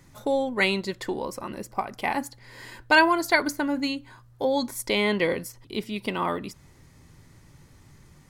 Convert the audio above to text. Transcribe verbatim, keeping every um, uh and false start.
whole range of tools on this podcast, but I want to start with some of the old standards, if you can already.